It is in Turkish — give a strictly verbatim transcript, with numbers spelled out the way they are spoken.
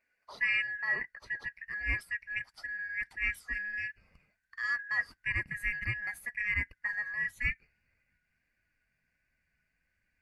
şeyin çocuk üniversite okumak için motivasyonunu ambas berip üzerinde nasıl öğretmen olursa